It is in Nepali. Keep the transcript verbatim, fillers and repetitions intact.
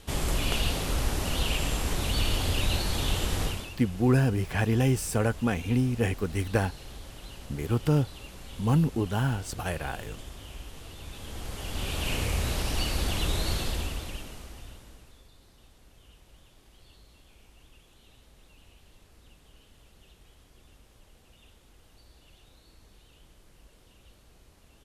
ती बुढा भिखारीलाई सडकमा हिँडिरहेको देख्दा मेरो त मन उदास भएर आयो।